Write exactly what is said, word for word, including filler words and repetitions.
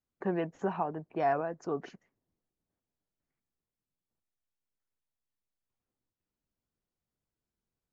特别自豪的 D I Y 作品。